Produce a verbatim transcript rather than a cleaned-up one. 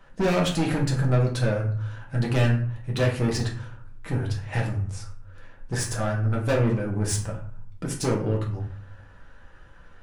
The Archdeacon took another turn, and again ejaculated, "Good heavens!" this time in a very low whisper, but still audible.